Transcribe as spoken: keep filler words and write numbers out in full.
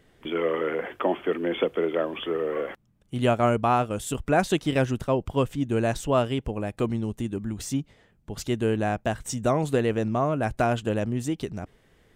Il a euh, confirmé sa présence là. Il y aura un bar sur place, ce qui rajoutera au profit de la soirée pour la communauté de Bluesea. Pour ce qui est de la partie danse de l'événement, la tâche de la musique n'a